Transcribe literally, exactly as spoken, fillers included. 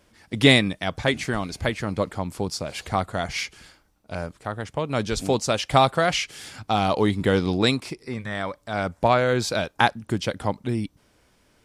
Again, our Patreon is patreon.com forward slash car crash. Uh, car crash pod? No, just forward slash car crash. Uh, or you can go to the link in our uh, bios at, at Good Chat Comedy